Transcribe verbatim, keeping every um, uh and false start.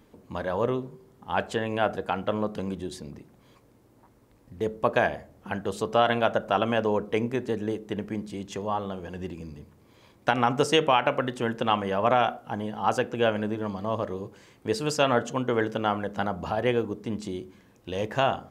మరెవరు? ఆశ్చర్యంగా అతడి కంఠంలో తొంగి చూసింది. డెప్పకాయ అంటూ సుతారంగా అతడి తల మీద ఓ టెంకి చెల్లి తినిపించి చివాలన వెనుదిరిగింది. తనంతసేపు ఆట పట్టించి వెళుతున్న ఆమె ఎవరా అని ఆసక్తిగా వెనుదిరిగిన మనోహరు విసవిస నడుచుకుంటూ వెళుతున్న ఆమెని తన భార్యగా గుర్తించి, లేఖ